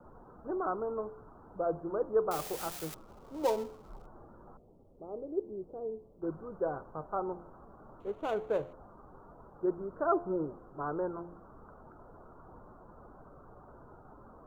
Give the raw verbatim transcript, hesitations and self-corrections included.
ne maame no ba dwumadie baako ase mmom maame no di kan beduja papa no e kan sɛ de di kan hu maame no